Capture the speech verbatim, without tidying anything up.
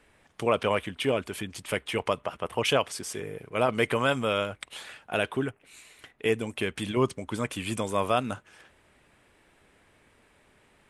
pour la permaculture, elle te fait une petite facture, pas, pas, pas trop chère, parce que c'est, voilà, mais quand même, euh, à la cool. Et donc, euh, puis l'autre, mon cousin qui vit dans un van,